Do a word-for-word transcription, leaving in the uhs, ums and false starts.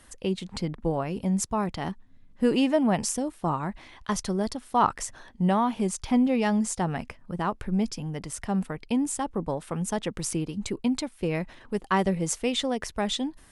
agented boy in Sparta, who even went so far as to let a fox gnaw his tender young stomach without permitting the discomfort inseparable from such a proceeding to interfere with either his facial expression